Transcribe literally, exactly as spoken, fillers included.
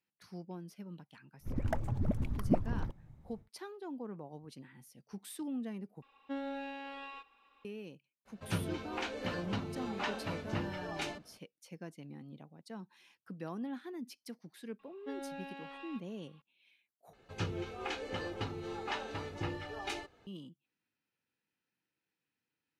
두 번 세 번밖에 안 갔어요. 근데 제가 곱창전골을 먹어보진 않았어요. 국수공장인데 곱 이게 국수가 원점이고 제가 제 제가 제면이라고 하죠. 그 면을 하는 직접 국수를 뽑는 집이기도 한데 곱 이